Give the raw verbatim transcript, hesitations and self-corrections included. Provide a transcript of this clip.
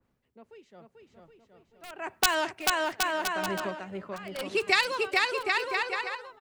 No fui yo, no fui yo, no fui yo. Todo raspado, asqueroso, asqueroso, asqueroso. ¿Le dijiste algo? ¿Dijiste algo? ¿Dijiste algo?